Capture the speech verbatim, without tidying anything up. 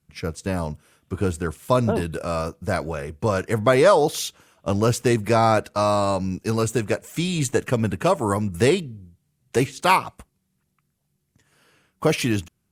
shuts down because they're funded oh. uh, that way. But everybody else, unless they've got um, unless they've got fees that come in to cover them, they they stop. Question is,